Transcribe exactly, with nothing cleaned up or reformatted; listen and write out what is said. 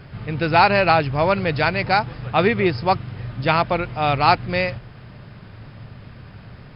इंतजार है राजभवन में जाने का। अभी भी इस वक्त जहां पर रात में